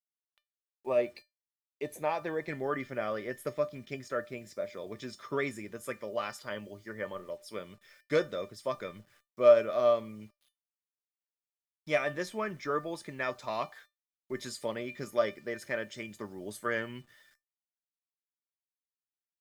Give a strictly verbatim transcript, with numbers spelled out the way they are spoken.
Like, it's not the Rick and Morty finale, it's the fucking King Star King special, which is crazy. That's like the last time we'll hear him on Adult Swim. Good though, because fuck him. But, um... yeah, and this one, gerbils can now talk, which is funny, because, like, they just kind of changed the rules for him.